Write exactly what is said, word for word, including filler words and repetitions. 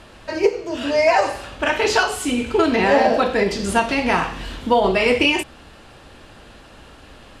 Para fechar o ciclo, né? É. É importante desapegar. Bom, daí tem